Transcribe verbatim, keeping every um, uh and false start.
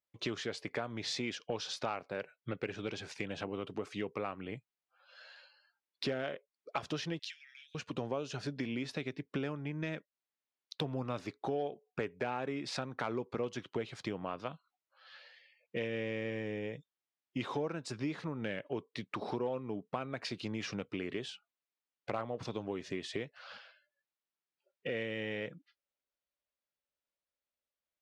και ουσιαστικά μισείς ως starter με περισσότερες ευθύνες από τότε που έφυγε ο Plumlee. Και αυτός είναι και ο λόγος που τον βάζω σε αυτή τη λίστα, γιατί πλέον είναι το μοναδικό πεντάρι σαν καλό project που έχει αυτή η ομάδα. Ε, οι Hornets δείχνουν ότι του χρόνου πάνε να ξεκινήσουν πλήρης, πράγμα που θα τον βοηθήσει. Ε,